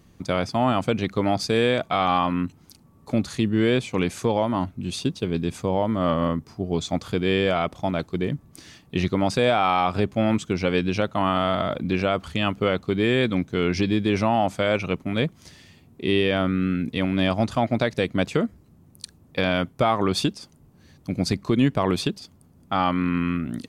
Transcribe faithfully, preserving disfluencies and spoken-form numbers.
Intéressant. Et en fait, j'ai commencé à contribuer sur les forums du site. Il y avait des forums pour s'entraider, à apprendre à coder. Et j'ai commencé à répondre, parce que j'avais déjà, quand même, déjà appris un peu à coder. Donc, euh, j'aidais des gens, en fait, je répondais. Et, euh, et on est rentré en contact avec Mathieu euh, par le site. Donc, on s'est connus par le site. Euh,